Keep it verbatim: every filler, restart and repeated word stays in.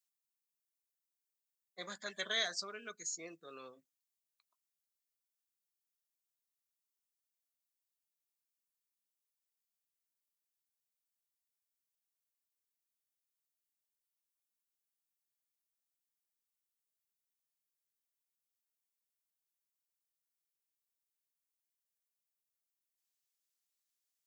Es bastante real sobre lo que siento, ¿no?